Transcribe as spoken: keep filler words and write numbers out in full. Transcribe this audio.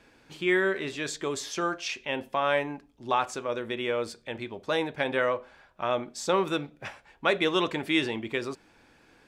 Here is just go search and find lots of other videos and people playing the Pandero. Um, some of them might be a little confusing because